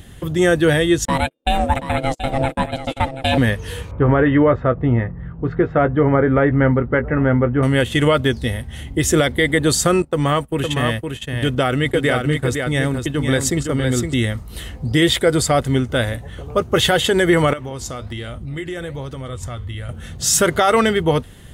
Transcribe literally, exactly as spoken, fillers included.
उपलब्धियाँ जो हैं ये है जो हमारे युवा साथी हैं, उसके साथ जो हमारे लाइफ मेंबर, पैटर्न मेंबर जो हमें आशीर्वाद देते हैं, इस इलाके के जो संत महापुरुष हैं, जो धार्मिक आध्यात्मिक हस्तियाँ हैं, उनकी जो ब्लेसिंग्स हमें मिलती है, देश का जो साथ मिलता है, और प्रशासन ने भी हमारा बहुत साथ दिया, मीडिया ने बहुत हमारा साथ दिया, सरकारों ने भी बहुत